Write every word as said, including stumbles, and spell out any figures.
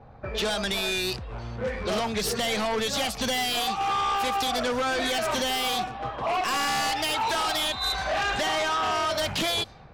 Germany, the longest stay holders yesterday, fifteen in a row yesterday, and they've done it! They are the king!